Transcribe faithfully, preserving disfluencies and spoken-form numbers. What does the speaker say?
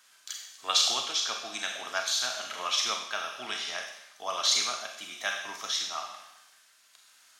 Les quotes que puguin acordar-se en relació amb cada col·legiat o a la seva activitat professional.